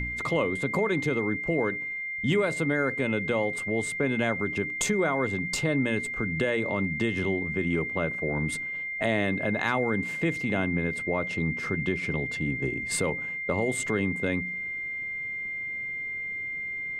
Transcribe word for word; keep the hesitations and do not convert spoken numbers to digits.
It's close. According to the report, U S American adults will spend an average of two hours and ten minutes per day on digital video platforms and an hour and fifty-nine minutes watching traditional T V. So the whole stream thing.